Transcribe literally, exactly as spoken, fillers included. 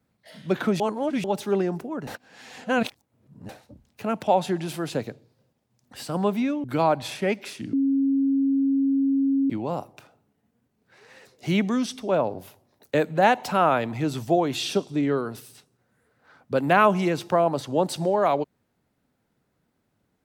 because what's really important. Now, can I pause here just for a second? Some of you, God shakes you, you up. Hebrews twelve, at that time his voice shook the earth, but now he has promised once more I will